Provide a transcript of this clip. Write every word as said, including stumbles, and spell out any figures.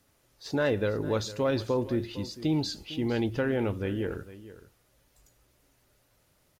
Snyder was twice voted his team's Humanitarian of the Year.